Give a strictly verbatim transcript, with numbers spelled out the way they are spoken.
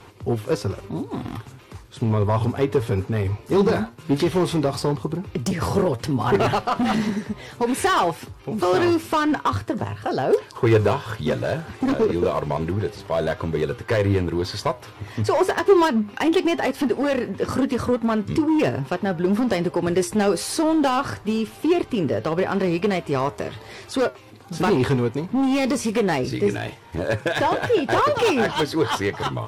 Of is hulle? Mm. Dis maar wag om uit te vind, nee. Hilde, mm. weet jy vir ons vandag saamgebring? Die grotman. Homself. Wilru van Agterberg, hallo. Goeiedag julle. Uh, Hilde Armando, dit is baie lekker om by julle te kuier in Rosestad. So ons ek wil maar eintlik net uitvind oor Groet die Grotman twee wat nou Bloemfontein toe kom en dis nou Sondag die veertiende daar by die Andre Hegeney Theater. So Dis nie genoot nie? Nee, dis Hegeney. Dis Hegeney. Dankie, dankie. Ek was ook seker maar.